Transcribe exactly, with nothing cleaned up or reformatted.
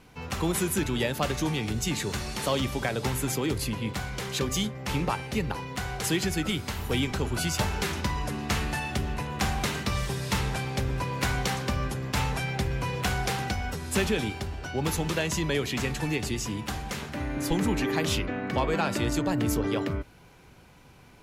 公司自主研发的桌面云技术早已覆盖了公司所有区域，手机、平板、电脑，随时随地回应客户需求。在这里，我们从不担心没有时间充电学习。从入职开始，华为大学就伴你左右。